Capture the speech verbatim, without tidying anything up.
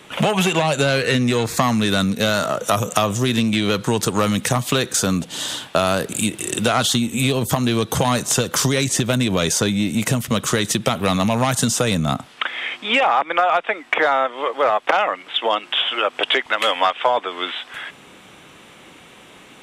What was it like there in your family then? Uh, I, I was reading you were brought up Roman Catholics, and uh, you, that actually your family were quite uh, creative anyway, so you, you come from a creative background. Am I right in saying that? Yeah, I mean, I, I think, uh, well, our parents weren't uh, particularly, well, my father was